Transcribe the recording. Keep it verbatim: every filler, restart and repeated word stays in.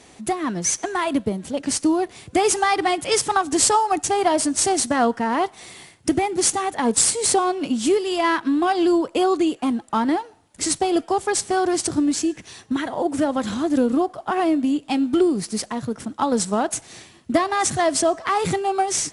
Dames, een meidenband, lekker stoer. Deze meidenband is vanaf de zomer tweeduizend zes bij elkaar. De band bestaat uit Suzanne, Julia, Marlou, Ildi en Anne. Ze spelen covers, veel rustige muziek, maar ook wel wat hardere rock, R en B en blues. Dus eigenlijk van alles wat. Daarna schrijven ze ook eigen nummers.